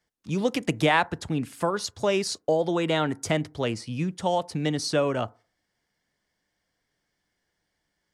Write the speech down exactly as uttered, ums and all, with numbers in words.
You look at the gap between first place all the way down to tenth place, Utah to Minnesota.